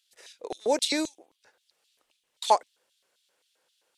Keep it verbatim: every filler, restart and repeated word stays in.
Would you...